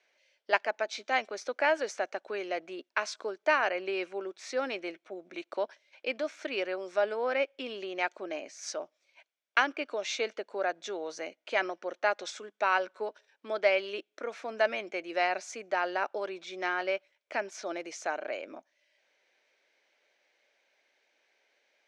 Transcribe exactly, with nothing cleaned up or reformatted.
La capacità in questo caso è stata quella di ascoltare le evoluzioni del pubblico ed offrire un valore in linea con esso, anche con scelte coraggiose che hanno portato sul palco modelli profondamente diversi dalla originale canzone di Sanremo.